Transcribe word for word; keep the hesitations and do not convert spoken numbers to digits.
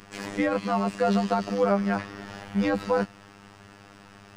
экспертного, скажем так, уровня. Не спор...